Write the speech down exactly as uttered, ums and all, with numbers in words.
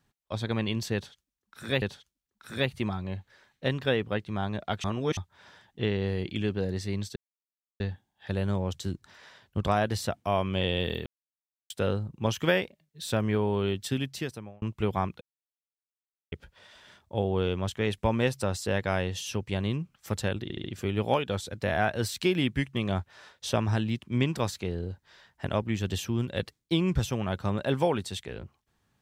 og så kan man indsætte rigtig, rigtig mange angreb, rigtig mange aktioner øh, i løbet af det seneste øh, halvandet års tid. Nu drejer det sig om øh, stad Moskva, som jo tidligt tirsdag morgen blev ramt af. Og øh, Moskvas borgmester Sergej Sobjanin fortalte ifølge Reuters, at der er adskillige bygninger, som har lidt mindre skade. Han oplyser desuden, at ingen personer er kommet alvorligt til skade.